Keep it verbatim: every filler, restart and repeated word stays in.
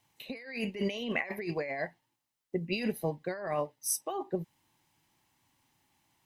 carried the name everywhere. The beautiful girl spoke of